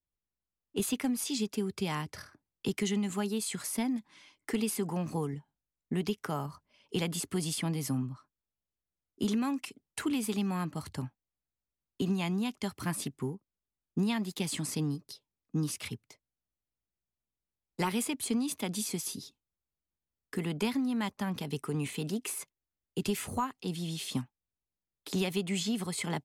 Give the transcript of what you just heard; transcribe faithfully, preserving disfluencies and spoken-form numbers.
Et c'est comme si j'étais au théâtre et que je ne voyais sur scène que les seconds rôles, le décor et la disposition des ombres. Il manque tous les éléments importants. Il n'y a ni acteurs principaux, ni indications scéniques, ni script. La réceptionniste a dit ceci, que le dernier matin qu'avait connu Félix était froid et vivifiant, qu'il y avait du givre sur la